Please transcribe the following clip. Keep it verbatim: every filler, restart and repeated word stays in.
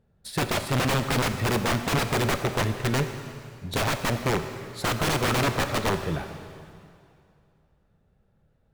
ସେ ଚାଷୀମାନଙ୍କ ମଧ୍ୟରେ ବଣ୍ଟନ କରିବାକୁ କହିଥିଲେ, ଯାହା ତାଙ୍କୁ ସାଗରଗଡ଼ରୁ ପଠାଯାଉଥିଲା।